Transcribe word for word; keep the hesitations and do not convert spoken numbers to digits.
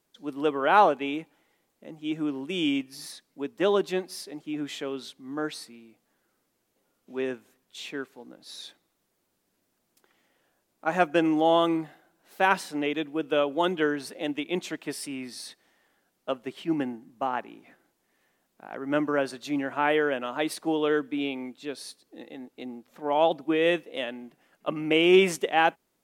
with liberality, and he who leads with diligence, and he who shows mercy with cheerfulness. I have been long fascinated with the wonders and the intricacies of the human body. I remember as a junior higher and a high schooler being just enthralled with and amazed at